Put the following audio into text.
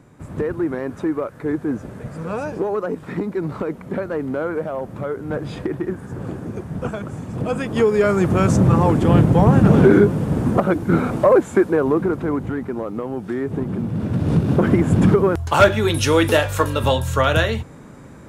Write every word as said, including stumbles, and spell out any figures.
It's deadly, man. Two buck Coopers. Right. What were they thinking? Like, don't they know how potent that shit is? I think you're the only person in the whole joint buying it. Like, I was sitting there looking at people drinking like normal beer thinking, what he's doing. I hope you enjoyed that from the Vault Friday.